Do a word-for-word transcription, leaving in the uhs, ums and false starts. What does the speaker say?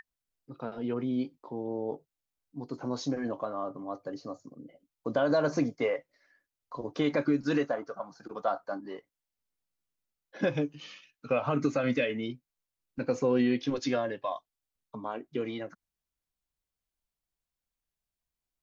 なんかよりこうもっと楽しめるのかなともあったりしますもんね。こうだらだらすぎてこう計画ずれたりとかもすることあったんで、だからハルトさんみたいになんかそういう気持ちがあれば、まあ、よりなんか